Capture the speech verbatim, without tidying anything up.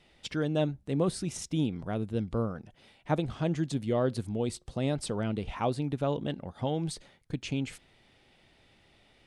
in them, they mostly steam rather than burn. Having hundreds of yards of moist plants around a housing development or homes could change